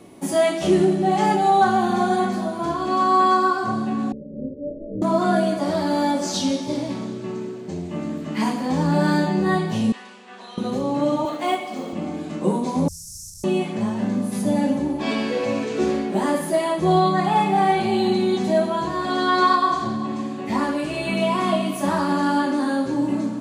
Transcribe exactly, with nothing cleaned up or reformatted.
夢の後は思い出して儚きものへと思い馳せる風を描いては旅へいざ